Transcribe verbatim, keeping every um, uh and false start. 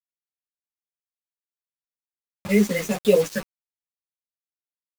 あれですね、さっきおっしゃった